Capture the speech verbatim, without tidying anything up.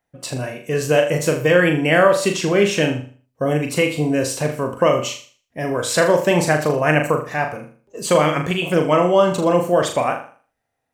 tonight is that it's a very narrow situation where I'm going to be taking this type of approach and where several things have to line up for it to happen. So I'm picking for the one oh one to one oh four spot.